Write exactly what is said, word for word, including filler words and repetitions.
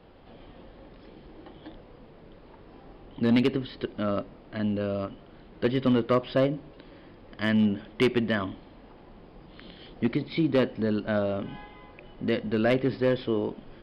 the negative uh, and uh, touch it on the top side and tape it down. You can see that the uh, the, the light is there, so